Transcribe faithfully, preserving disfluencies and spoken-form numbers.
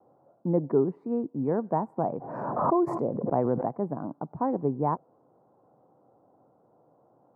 Negotiate Your Best Life, hosted by Rebecca Zung, a part of the Yap